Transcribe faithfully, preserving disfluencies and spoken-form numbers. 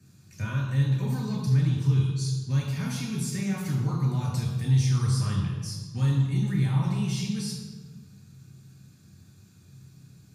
That, and overlooked many clues, like how she would stay after work a lot to finish her assignments, when in reality she was